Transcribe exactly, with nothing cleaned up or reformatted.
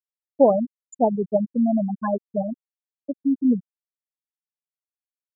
"For," said the gentleman in the high chair, "if you do